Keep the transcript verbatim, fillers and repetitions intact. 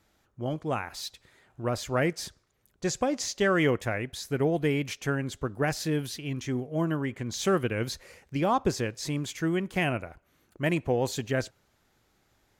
won't last. Russ writes, despite stereotypes that old age turns progressives into ornery conservatives, the opposite seems true in Canada. Many polls suggest